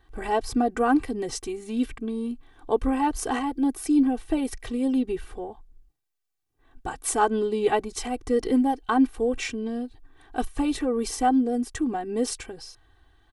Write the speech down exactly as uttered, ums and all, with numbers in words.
Perhaps my drunkenness deceived me, or perhaps I had not seen her face clearly before. But suddenly I detected in that unfortunate a fatal resemblance to my mistress.